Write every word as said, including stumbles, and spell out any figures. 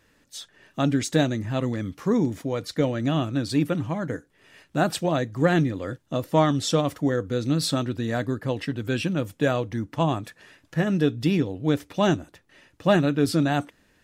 Understanding how to improve what's going on is even harder. That's why Granular, a farm software business under the agriculture division of Dow DuPont, penned a deal with Planet. Planet is an app